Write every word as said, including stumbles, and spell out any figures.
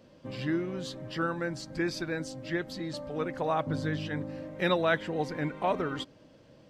Jews, Germans, dissidents, gypsies, political opposition, intellectuals, and others.